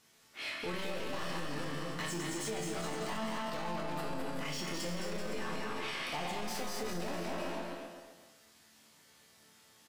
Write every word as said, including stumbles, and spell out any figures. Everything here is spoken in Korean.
올해 마음은 아직 늦지 않은 건강 영어로 다시 도전해보고요. 나중에 시작하면